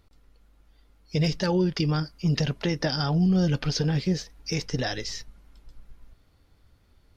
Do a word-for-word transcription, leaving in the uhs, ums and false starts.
En esta última interpreta a uno de los personajes estelares.